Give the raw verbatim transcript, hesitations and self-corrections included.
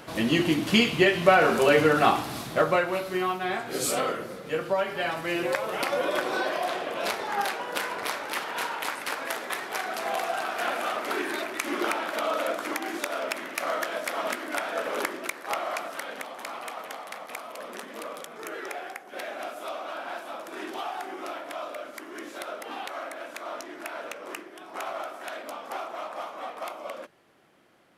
And you can keep getting better, believe it or not. Everybody with me on that? Yes, sir. Get a breakdown, Ben.